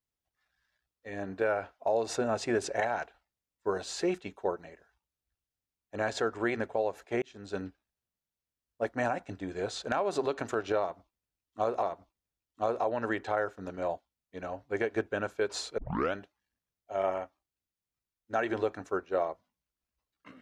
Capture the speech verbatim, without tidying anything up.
And uh, all of a sudden I see this ad for a safety coordinator. And I started reading the qualifications and like, man, I can do this. And I wasn't looking for a job. I, uh, I, I want to retire from the mill. You know, they got good benefits at the end. Uh, not even looking for a job.